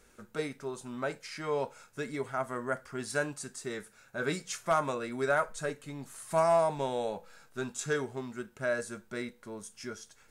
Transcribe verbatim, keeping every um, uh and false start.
beetles and make sure that you have a representative of each family without taking far more than two hundred pairs of beetles just